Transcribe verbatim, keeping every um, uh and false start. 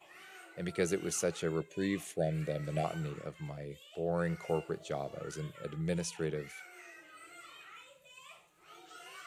And because it was such a reprieve from the monotony of my boring corporate job, I was an administrative